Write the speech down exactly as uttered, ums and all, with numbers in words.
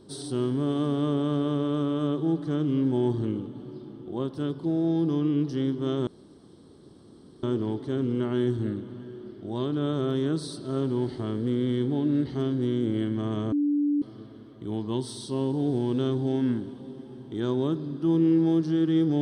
السماء كالمهل وتكون الجبال كالعهن ولا يسأل حميم حميما يبصرونهم يود المجرم